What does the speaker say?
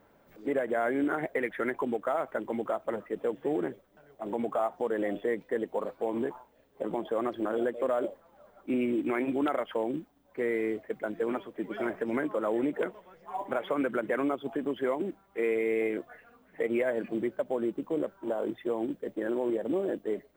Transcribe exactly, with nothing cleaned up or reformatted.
Mira, ya hay unas elecciones convocadas, están convocadas para el siete de octubre, están convocadas por el ente que le corresponde, el Consejo Nacional Electoral, y no hay ninguna razón que se plantee una sustitución en este momento. La única razón de plantear una sustitución eh, sería desde el punto de vista político la, la visión que tiene el gobierno de, de